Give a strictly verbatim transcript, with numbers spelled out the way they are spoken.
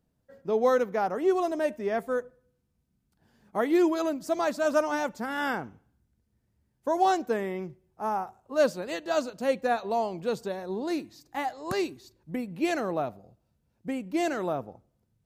the Word of God? Are you willing to make the effort? Are you willing? Somebody says, I don't have time. For one thing, uh, listen, it doesn't take that long just to at least, at least, beginner level, beginner level,